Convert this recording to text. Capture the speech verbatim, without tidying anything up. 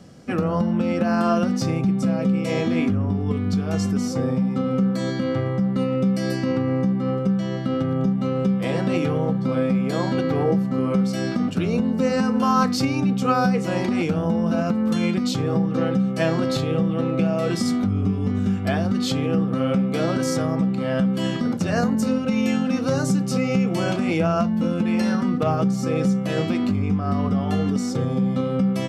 They're all made out of ticky-tacky and they all look just the same. And they all play on the golf course and drink their martini dries. And they all have pretty children, and the children go to school, and the children go to summer camp, and down to the university where they are put in boxes and they came out all the same.